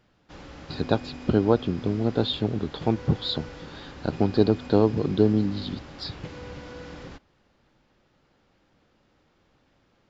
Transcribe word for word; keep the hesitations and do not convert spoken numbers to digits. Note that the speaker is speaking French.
Cet article prévoit une augmentation de trente pour cent à compter d'octobre deux mille dix-huit.